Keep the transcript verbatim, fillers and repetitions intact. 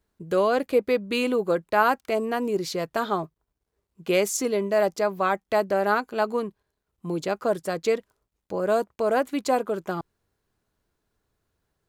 दर खेपे बील उगडटां तेन्ना निरशेतां हांव. गॅस सिलिंडराच्या वाडट्या दरांक लागून म्हज्या खर्चाचेर परत परत विचार करतां हांव.